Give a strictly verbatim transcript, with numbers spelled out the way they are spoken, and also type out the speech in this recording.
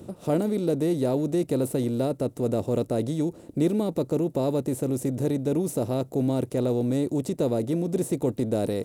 ಹಣವಿಲ್ಲದೆ ಯಾವುದೇ ಕೆಲಸ ಇಲ್ಲ ತತ್ವದ ಹೊರತಾಗಿಯೂ ನಿರ್ಮಾಪಕರು ಪಾವತಿಸಲು ಸಿದ್ಧರಿದ್ದರೂ ಸಹ ಕುಮಾರ್ ಕೆಲವೊಮ್ಮೆ ಉಚಿತವಾಗಿ ಮುದ್ರಿಸಿಕೊಟ್ಟಿದ್ದಾರೆ.